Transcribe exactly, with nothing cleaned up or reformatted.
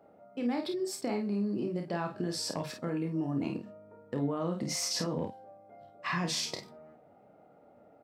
Imagine standing in the darkness of early morning. The world is still, hushed.